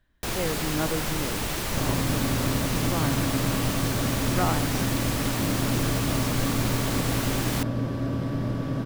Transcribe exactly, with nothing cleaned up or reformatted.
There's another view. Run. Rise.